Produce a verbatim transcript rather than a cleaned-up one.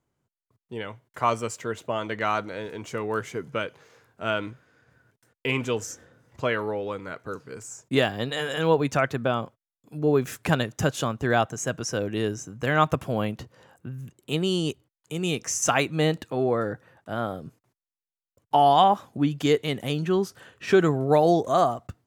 you know, cause us to respond to God and, and show worship, but um, angels play a role in that purpose. Yeah, and, and, and what we talked about, what we've kind of touched on throughout this episode is they're not the point. Any any excitement or um, awe we get in angels should roll up